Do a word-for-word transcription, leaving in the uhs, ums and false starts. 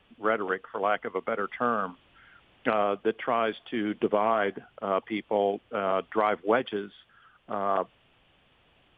rhetoric, for lack of a better term, uh, that tries to divide uh, people, uh, drive wedges uh,